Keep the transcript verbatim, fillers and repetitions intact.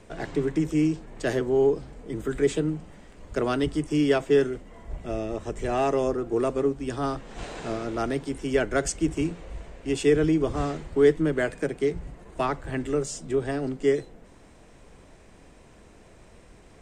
activity थी, चाहे वो इन्फिल्ट्रेशन करवाने की थी या फिर हथियार और गोला बारूद यहाँ लाने की थी या ड्रग्स की थी, ये शेर अली वहाँ कुवैत में बैठ कर के पाक हैंडलर्स जो हैं उनके